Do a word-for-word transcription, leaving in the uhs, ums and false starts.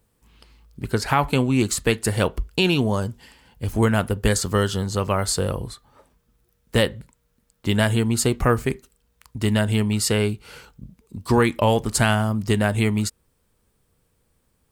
Because how can we expect to help anyone if we're not the best versions of ourselves? That did not hear me say perfect. Did not hear me say great all the time. Did not hear me